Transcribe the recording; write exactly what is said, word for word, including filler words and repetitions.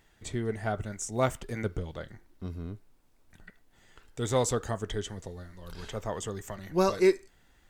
two inhabitants left in the building. Mm-hmm. There's also a confrontation with the landlord, which I thought was really funny. Well, but... it